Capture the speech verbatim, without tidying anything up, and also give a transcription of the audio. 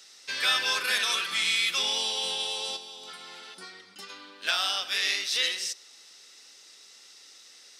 Cabo borra el olvido, la belleza.